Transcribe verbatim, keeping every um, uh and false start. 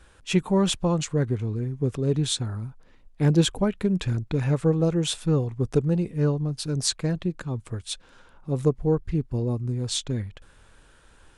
She corresponds regularly with Lady Sarah, and is quite content to have her letters filled with the many ailments and scanty comforts of the poor people on the estate.